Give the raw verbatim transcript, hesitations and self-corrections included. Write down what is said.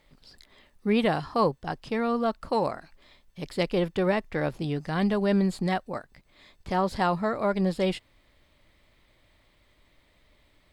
Rita Hope Akirolacour, Executive Director of the Uganda Women's Network, tells how her organization